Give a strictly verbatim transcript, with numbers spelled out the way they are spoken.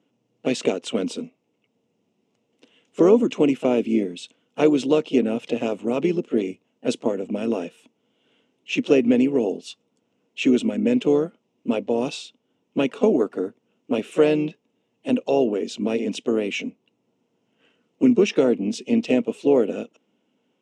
by Scott Swenson. For over twenty-five years, I was lucky enough to have Robbie Lepre as part of my life. She played many roles. She was my mentor, my boss, my coworker, my friend, and always my inspiration. When Busch Gardens in Tampa, Florida,